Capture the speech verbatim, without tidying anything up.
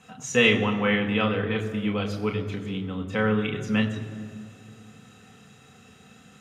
say one way or the other if the U S would intervene militarily. It's meant to